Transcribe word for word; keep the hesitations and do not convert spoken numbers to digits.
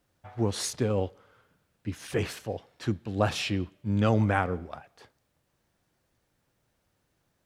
will still be faithful to bless you no matter what.